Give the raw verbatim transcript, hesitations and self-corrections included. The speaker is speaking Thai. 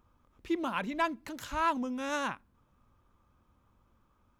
พี่หมาที่นั่งข้างๆมึงอ่ะ